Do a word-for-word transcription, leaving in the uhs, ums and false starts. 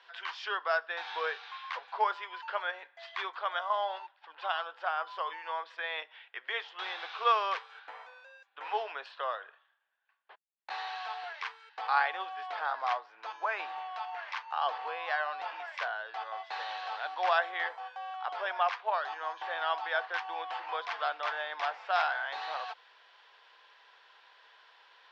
Too sure about that, but of course he was coming, still coming home from time to time. So you know what I'm saying. Eventually in the club, the movement started. Alright, it was this time I was in the way. I was way out on the east side. You know what I'm saying. When I go out here, I play my part. You know what I'm saying. I don't be out there doing too much because I know that ain't my side. I ain't trying to